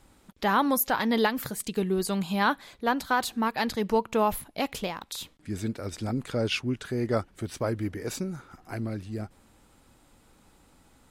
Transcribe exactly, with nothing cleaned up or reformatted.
Da musste eine langfristige Lösung her. Landrat Marc-André Burgdorf erklärt. Wir sind als Landkreis Schulträger für zwei B B Essen. Einmal hier